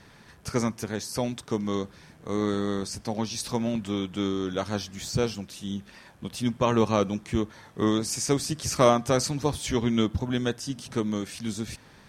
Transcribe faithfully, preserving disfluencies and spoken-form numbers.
très intéressante, comme euh, euh, cet enregistrement de, de La Rage du Sage dont il, dont il nous parlera. Donc euh, euh, c'est ça aussi qui sera intéressant de voir sur une problématique comme euh, philosophie